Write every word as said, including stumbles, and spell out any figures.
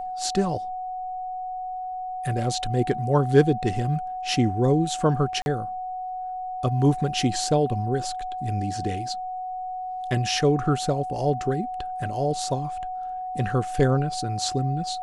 still. And as to make it more vivid to him, she rose from her chair, a movement she seldom risked in these days, and showed herself all draped and all soft in her fairness and slimness,